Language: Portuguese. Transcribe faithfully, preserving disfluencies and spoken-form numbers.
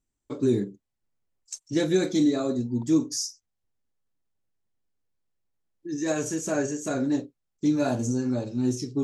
Player. Já viu aquele áudio do Jukes? Já, você sabe, você sabe, né? Tem vários, né, vários, mas tipo,